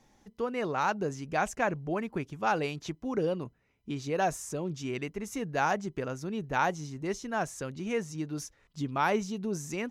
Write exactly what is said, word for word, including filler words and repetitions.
toneladas de gás carbônico equivalente por ano e geração de eletricidade pelas unidades de destinação de resíduos de mais de duzentos